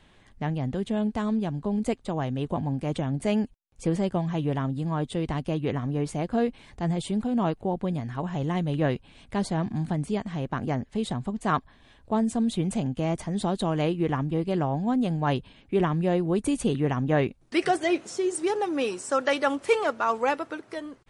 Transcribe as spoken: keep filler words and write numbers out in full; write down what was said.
兩人都將擔任公職作為美國夢嘅象徵。小西貢係越南以外最大嘅越南裔社區，但係選區內過半人口係拉美裔，加上五分之一係白人，非常複雜。關心選情嘅診所助理越南裔嘅羅安認為，越南裔會支持越南裔。Because they, she's Vietnamese, so they don't think about Republican.